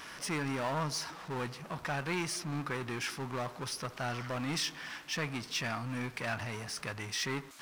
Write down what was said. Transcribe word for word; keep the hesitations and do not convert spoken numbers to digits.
Célja az, hogy akár rész munkaidős foglalkoztatásban is segítse a nők elhelyezkedését,